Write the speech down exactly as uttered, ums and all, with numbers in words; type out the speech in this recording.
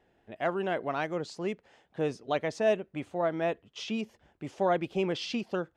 And every night when I go to sleep, because like I said, before I met Sheath, before I became a sheather,